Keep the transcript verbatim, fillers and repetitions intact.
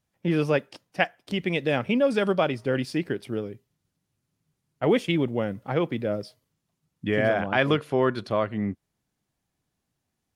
He's just like ta- keeping it down. He knows everybody's dirty secrets, really. I wish he would win. I hope he does. Yeah, I look forward to talking